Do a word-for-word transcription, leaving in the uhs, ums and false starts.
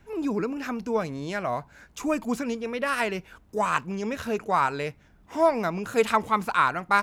มึงอยู่แล้วมึงทำตัวอย่างนี้เหรอช่วยกูสักนิดยังไม่ได้เลยกวาดมึงยังไม่เคยกวาดเลยห้องอ่ะมึงเคยทำความสะอาดบ้างปะ